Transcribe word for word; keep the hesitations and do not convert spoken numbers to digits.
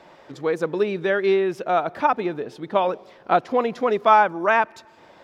ways. I believe there is a copy of this. We call it uh, twenty twenty-five Wrapped